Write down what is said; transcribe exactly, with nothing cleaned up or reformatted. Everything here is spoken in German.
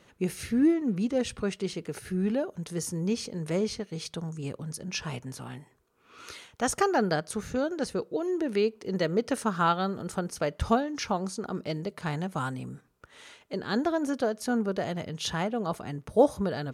Wir fühlen widersprüchliche Gefühle und wissen nicht, in welche Richtung wir uns entscheiden sollen. Das kann dann dazu führen, dass wir unbewegt in der Mitte verharren und von zwei tollen Chancen am Ende keine wahrnehmen. In anderen Situationen würde eine Entscheidung auf einen Bruch mit einer